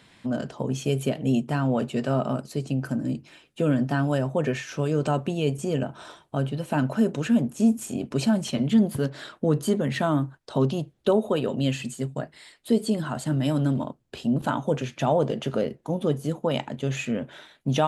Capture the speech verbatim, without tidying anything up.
呢投一些简历，但我觉得呃最近可能用人单位或者是说又到毕业季了，我觉得反馈不是很积极，不像前阵子我基本上投递都会有面试机会，最近好像没有那么频繁，或者是找我的这个工作机会啊，就是你知道。